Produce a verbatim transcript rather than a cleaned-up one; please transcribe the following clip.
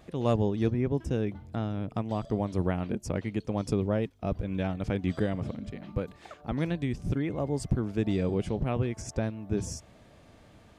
At a level, you'll be able to uh, unlock the ones around it, so I could get the one to the right, up, and down if I do Gramophone Jam. But I'm going to do three levels per video, which will probably extend this